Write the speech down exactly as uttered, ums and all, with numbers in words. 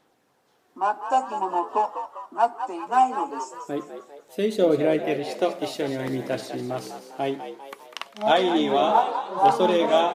全くものとなっていないのです。はい、聖書を開いている人、一緒にお読みいたします。はい、愛には恐れが